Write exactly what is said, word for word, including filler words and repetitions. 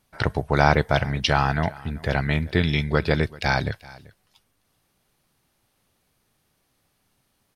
Teatro popolare parmigiano interamente in lingua dialettale.